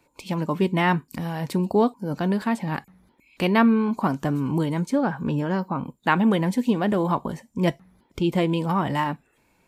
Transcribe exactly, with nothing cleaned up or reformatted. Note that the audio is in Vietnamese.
thì trong đấy có Việt Nam, à, Trung Quốc rồi các nước khác chẳng hạn. Cái năm khoảng tầm mười năm trước à, mình nhớ là khoảng tám hay mười năm trước khi mình bắt đầu học ở Nhật, thì thầy mình có hỏi là